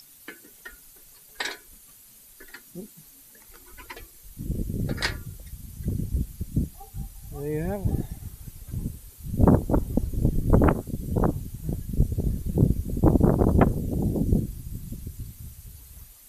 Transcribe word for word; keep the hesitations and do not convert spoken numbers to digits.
There you have it.